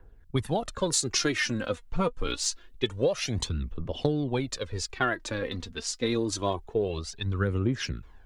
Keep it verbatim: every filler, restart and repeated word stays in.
With what concentration of purpose did Washington put the whole weight of his character into the scales of our cause in the Revolution?